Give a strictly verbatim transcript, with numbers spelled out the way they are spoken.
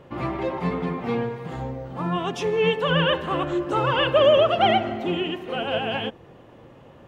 Agitata da dolenti freddi